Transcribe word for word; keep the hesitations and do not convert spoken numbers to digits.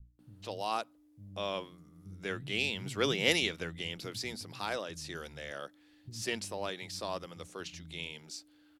a lot of their games, really any of their games. I've seen some highlights here and there since the Lightning saw them in the first two games